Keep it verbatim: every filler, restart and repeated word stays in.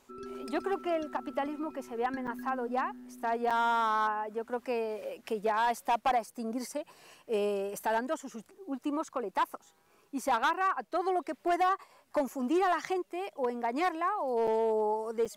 Yo creo que el capitalismo que se ve amenazado ya, está ya, yo creo que, que ya está para extinguirse, eh, está dando sus últimos coletazos y se agarra a todo lo que pueda confundir a la gente o engañarla o des,